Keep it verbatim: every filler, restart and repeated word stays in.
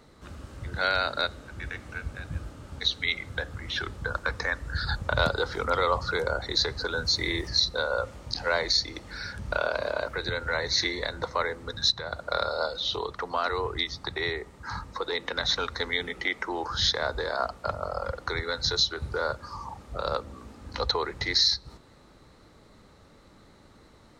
uh, directed and it's me that we should uh, attend uh, the funeral of uh, His Excellency uh, Raisi, uh, President Raisi and the Foreign Minister. Uh, so tomorrow is the day for the international community to share their uh, grievances with the um, authorities.